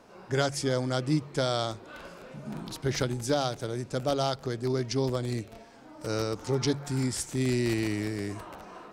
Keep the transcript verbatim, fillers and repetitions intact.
Grazie a una ditta specializzata, la ditta Balacco, e due giovani eh, progettisti